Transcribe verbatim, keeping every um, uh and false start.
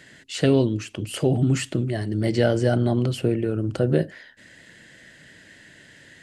Şey olmuştum, soğumuştum yani mecazi anlamda söylüyorum tabii.